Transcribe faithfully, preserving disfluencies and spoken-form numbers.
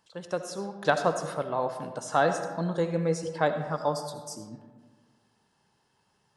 Strich dazu, glatter zu verlaufen, das heißt, Unregelmäßigkeiten herauszuziehen.